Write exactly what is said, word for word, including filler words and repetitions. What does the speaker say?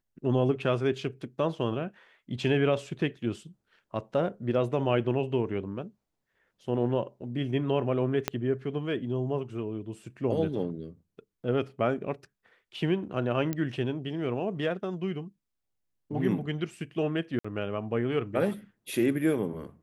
Onu alıp kasede çırptıktan sonra içine biraz süt ekliyorsun. Hatta biraz da maydanoz doğruyordum ben. Sonra onu bildiğin normal omlet gibi yapıyordum ve inanılmaz güzel oluyordu o sütlü omlet. Allah Allah. Evet, ben artık kimin, hani hangi ülkenin bilmiyorum ama bir yerden duydum. Bugün Hmm. bugündür sütlü omlet yiyorum yani, ben bayılıyorum bir. Ben şeyi biliyorum ama.